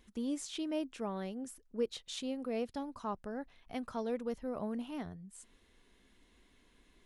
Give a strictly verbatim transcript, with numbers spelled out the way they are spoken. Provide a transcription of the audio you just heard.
These she made drawings, which she engraved on copper and colored with her own hands.